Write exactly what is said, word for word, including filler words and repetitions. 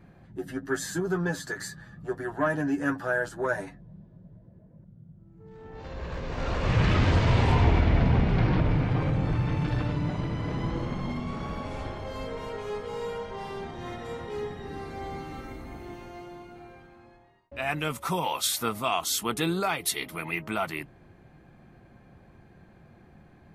If you pursue the Mystics, you'll be right in the Empire's way. And of course, the Voss were delighted when we bloodied